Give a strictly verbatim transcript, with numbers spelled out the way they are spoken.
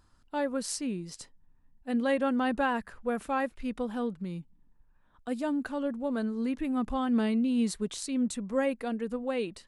I was seized and laid on my back where five people held me, a young colored woman leaping upon my knees which seemed to break under the weight.